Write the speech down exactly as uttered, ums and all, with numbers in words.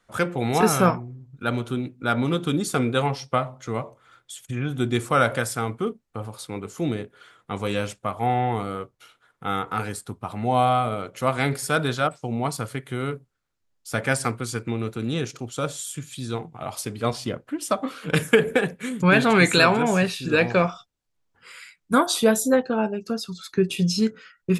Après, pour C'est moi, euh, ça. la moto- la monotonie, ça me dérange pas, tu vois. Il suffit juste de des fois la casser un peu, pas forcément de fou, mais un voyage par an, euh, un, un resto par mois, euh, tu vois, rien que ça, déjà, pour moi, ça fait que ça casse un peu cette monotonie et je trouve ça suffisant. Alors, c'est bien s'il y a plus, hein, Ouais, mais je non, trouve mais ça déjà clairement, ouais, je suis suffisant. d'accord. Non, je suis assez d'accord avec toi sur tout ce que tu dis.